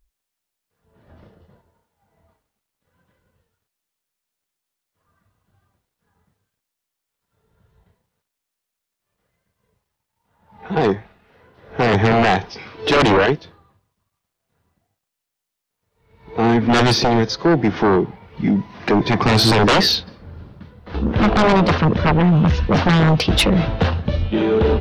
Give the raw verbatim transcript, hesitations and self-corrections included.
Hi. Hi, I'm Matt. Jody, right? I've never seen you at school before. You don't take classes on bass? I'm on a different program with, with my own teacher.